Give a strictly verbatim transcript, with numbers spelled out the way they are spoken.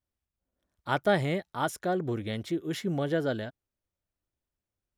आतां हें, आजकाल भुरग्यांची अशी मजा जाल्या